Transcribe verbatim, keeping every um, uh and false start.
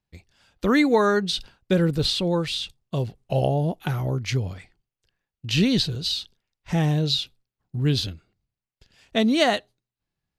Three words that are the source of all our joy. Jesus has risen. And yet,